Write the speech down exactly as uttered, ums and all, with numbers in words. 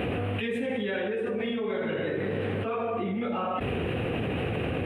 कैसे किया, ये सब नहीं होगा करके, तब आप